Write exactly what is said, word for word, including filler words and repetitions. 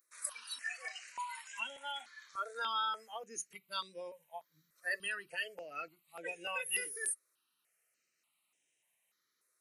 I don't know. I don't know. Um, I'll just pick number. Uh, Mary Campbell. I, I got no idea.